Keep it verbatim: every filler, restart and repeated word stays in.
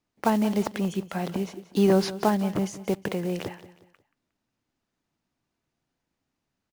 paneles principales y dos paneles de predela.